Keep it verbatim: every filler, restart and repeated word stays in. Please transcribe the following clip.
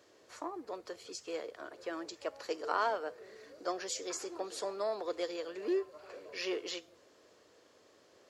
dont un fils qui a, qui a un handicap très grave. Donc je suis restée comme son ombre derrière lui. J'ai, j'ai